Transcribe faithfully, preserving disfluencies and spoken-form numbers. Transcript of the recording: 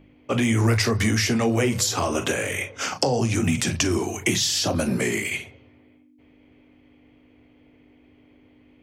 Bloody retribution awaits, Holiday. All you need to do is summon me.